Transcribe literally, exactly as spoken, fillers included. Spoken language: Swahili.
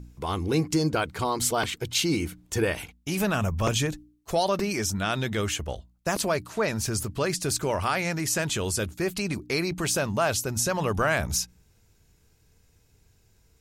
on linkedin.com slash achieve today. Even on a budget, quality is non-negotiable. That's why Quince is the place to score high-end essentials at fifty to eighty percent less than similar brands.